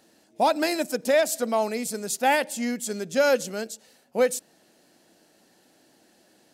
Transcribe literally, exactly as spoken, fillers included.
What meaneth the testimonies and the statutes and the judgments which